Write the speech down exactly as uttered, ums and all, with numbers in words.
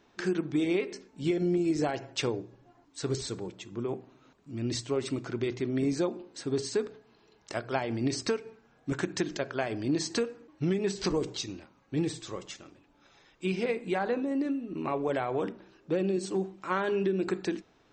ምክር ቤት የሚይዛቸው ስብስቦች ብሎ ሚኒስትሮች ምክር ቤት የሚይዘው ስብስብ ጠቅላይ ሚኒስትር ምክትል ጠቅላይ ሚኒስትር ሚኒስትሮችና ሚኒስትሮች ነው። ይሄ ያለ ምንም ማወላወል በንጹህ አንድ ምክትል